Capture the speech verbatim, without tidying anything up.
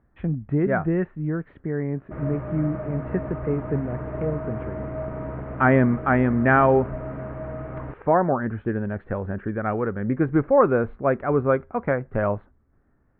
Did yeah. this, your experience, make you anticipate the next Tales entry? I am I am now far more interested in the next Tales entry than I would have been. Because before this, like I was like, okay, Tales.